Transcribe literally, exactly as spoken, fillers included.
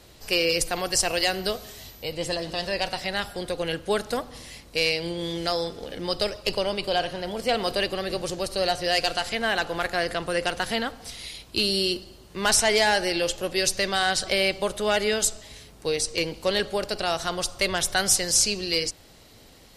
que estamos desarrollando eh, desde el Ayuntamiento de Cartagena junto con el puerto, eh, un, el motor económico de la región de Murcia, el motor económico, por supuesto, de la ciudad de Cartagena, de la comarca del Campo de Cartagena, y más allá de los propios temas eh, portuarios, pues en, con el puerto trabajamos temas tan sensibles